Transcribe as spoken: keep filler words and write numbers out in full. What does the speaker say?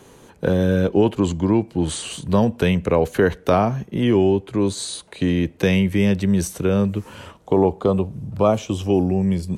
É, outros grupos não têm para ofertar e outros que têm vêm administrando, colocando baixos volumes